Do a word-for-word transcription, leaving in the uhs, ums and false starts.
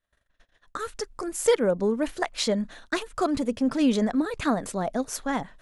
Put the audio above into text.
After considerable reflection, I have come to the conclusion that my talents lie elsewhere.